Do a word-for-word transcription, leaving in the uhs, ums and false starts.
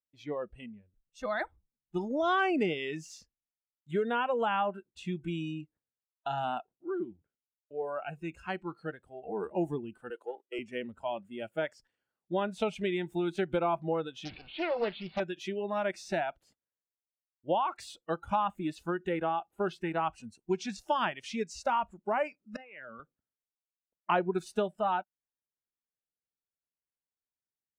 is your opinion. Sure. The line is you're not allowed to be uh, rude or, I think, hypercritical or overly critical. A J McCall at V F X. One social media influencer bit off more than she could chew when she said that she will not accept walks or coffee as first date, op- first date options, which is fine. If she had stopped right there, I would have still thought,